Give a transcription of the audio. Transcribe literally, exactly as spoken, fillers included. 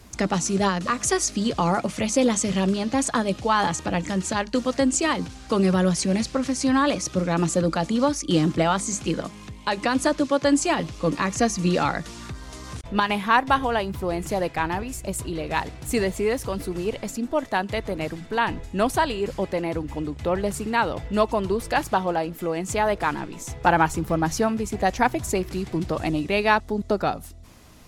Capacidad. Access V R ofrece las herramientas adecuadas para alcanzar tu potencial, con evaluaciones profesionales, programas educativos y empleo asistido. Alcanza tu potencial con Access V R. Manejar bajo la influencia de cannabis es ilegal. Si decides consumir, es importante tener un plan, no salir o tener un conductor designado. No conduzcas bajo la influencia de cannabis. Para más información, visita traffic safety punto n y punto gov.